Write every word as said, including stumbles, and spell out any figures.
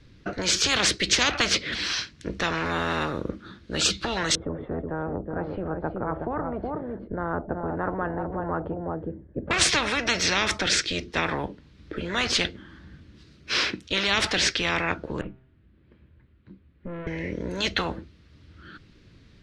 отнести, распечатать, там, значит, полностью все это красиво так оформить на такой нормальной бумаге и просто выдать за авторские таро, понимаете? Или авторские оракулы. Не то.